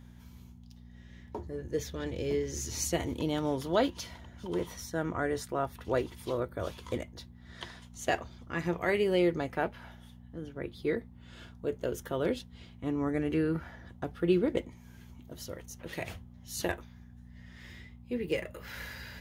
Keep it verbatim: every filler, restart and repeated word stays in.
This one is Satin Enamels White with some Artist Loft White Flow Acrylic in it. So I have already layered my cup, is right here, with those colors, and we're gonna do a pretty ribbon of sorts. Okay, so here we go.